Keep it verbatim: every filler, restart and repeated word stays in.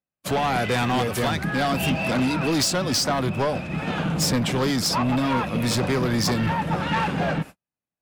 Flyer down yeah, either down. flank. Yeah, I think, I mean, well, he certainly started well centrally. He's, you know, of his abilities in